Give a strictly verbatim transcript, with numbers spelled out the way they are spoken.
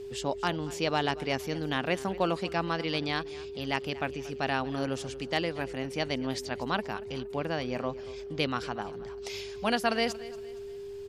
Eso anunciaba la creación de una red oncológica madrileña en la que participará uno de los hospitales referencia de nuestra comarca, el Puerta de Hierro de Majadahonda. Buenas tardes.